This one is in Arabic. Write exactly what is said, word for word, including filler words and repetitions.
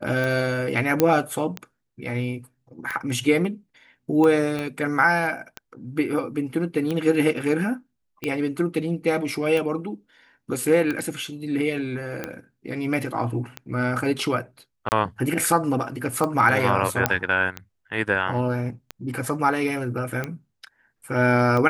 آه يعني ابوها اتصاب، يعني مش جامد. وكان معاه ب- بنتين التانيين غير غيرها. يعني بنتين التانيين تعبوا شويه برضو، بس هي للاسف الشديد اللي هي ال- يعني ماتت على طول، ما خدتش وقت. اه. فدي كانت صدمه بقى، دي كانت صدمه يا عليا بقى نهار ابيض يا الصراحه. جدعان، ايه ده يا عم؟ اه يعني دي كانت صدمه عليا جامد بقى، فاهم. ف